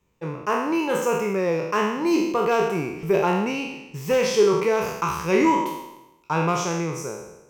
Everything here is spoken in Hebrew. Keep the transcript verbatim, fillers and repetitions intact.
אני נסעתי מהר, אני פגעתי, ואני זה שלוקח אחריות על מה שאני עושה.